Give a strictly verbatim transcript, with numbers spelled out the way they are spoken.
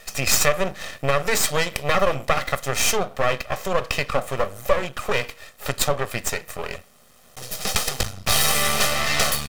fifty-seven. Now this week, now that I'm back after a short break, I thought I'd kick off with a very quick photography tip for you.